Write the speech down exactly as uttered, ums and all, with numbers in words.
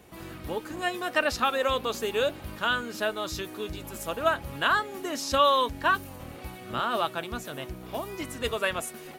僕が今から喋ろうとしている感謝の祝日、それは何でしょうか？まあわかりますよね。本日でございます。